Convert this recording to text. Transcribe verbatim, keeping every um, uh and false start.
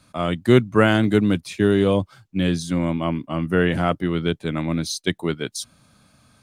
Uh, good brand, good material. Nezu, I'm, I'm, I'm very happy with it, and I'm going to stick with it.